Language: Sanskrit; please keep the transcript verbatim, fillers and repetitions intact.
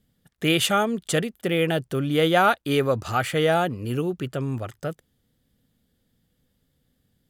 तेषां चरित्रेण तुल्यया एव भाषया निरूपितं वर्तते।